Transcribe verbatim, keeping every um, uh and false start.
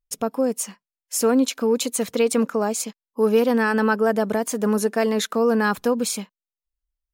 Успокоиться. Сонечка учится в третьем классе. Уверена, она могла добраться до музыкальной школы на автобусе.